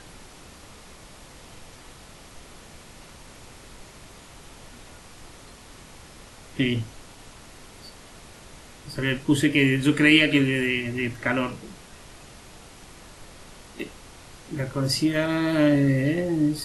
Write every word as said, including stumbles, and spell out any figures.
Sí. O sea, que puse que yo creía que de, de, de calor. La correcida es...